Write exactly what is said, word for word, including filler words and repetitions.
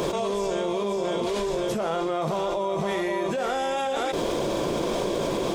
تنها